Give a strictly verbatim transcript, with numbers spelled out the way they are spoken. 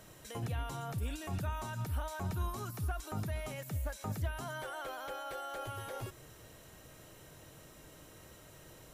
या दिल का था तू सबसे सच्चा।